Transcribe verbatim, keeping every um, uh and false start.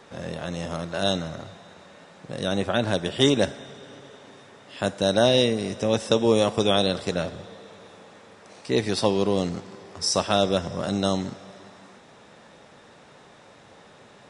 يعني الآن يعني يفعلها بحيلة حتى لا يتوثبوا ويأخذوا على الخلافة. كيف يصورون الصحابة وأنهم